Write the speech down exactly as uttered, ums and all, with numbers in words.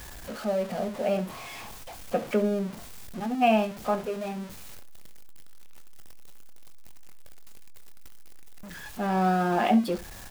hơi thở của em. Tập trung lắng nghe con tim em. À, em chịu